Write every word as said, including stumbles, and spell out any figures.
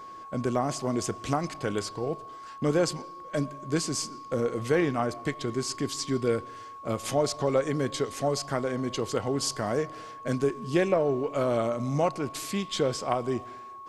And the last one is a Planck telescope. Now there's, and this is a very nice picture. This gives you the uh, false color image, false color image of the whole sky. And the yellow uh, mottled features are the